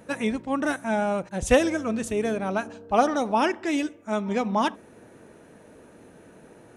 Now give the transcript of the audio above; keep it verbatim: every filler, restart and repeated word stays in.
இது போன்ற செயல்கள் வந்து செய்கிறதுனால பலரோட வாழ்க்கையில் மிக மாற்ற